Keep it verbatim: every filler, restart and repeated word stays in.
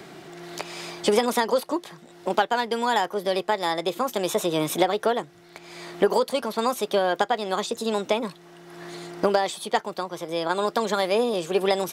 Je vais vous annoncer un gros scoop. On parle pas mal de moi là à cause de l'E H P A D, la, la défense, là, mais ça c'est de la bricole. Le gros truc en ce moment, c'est que papa vient de me racheter Tilly Mountain. Donc bah je suis super content, quoi. Ça faisait vraiment longtemps que j'en rêvais et je voulais vous l'annoncer.